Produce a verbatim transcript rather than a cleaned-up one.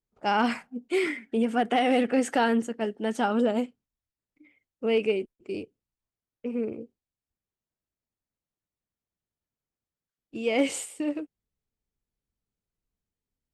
का ये पता है मेरे को, इसका आंसर कल्पना चावला है। वही गई थी। हम्म। यस।